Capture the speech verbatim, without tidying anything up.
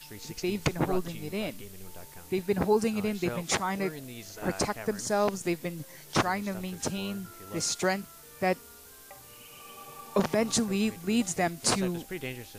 they've been holding it in. They've been holding it in. They've been trying to protect themselves. They've been trying to maintain the strength that eventually leads them to